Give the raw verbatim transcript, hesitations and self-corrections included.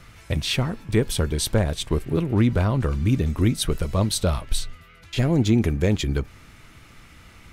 and sharp dips are dispatched with little rebound or meet and greets with the bump stops, challenging convention to